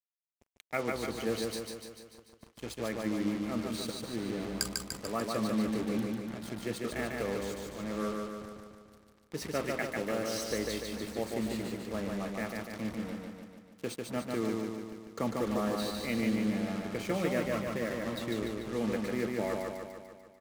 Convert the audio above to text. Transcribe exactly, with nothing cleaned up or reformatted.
I would suggest, just like the, under, the, uh, the lights underneath the wing, I suggest to add those whenever, basically at the last stage before finishing the plane, like after painting it. Just, just not to compromise any, uh, because you only get one pair once you ruin the clear part.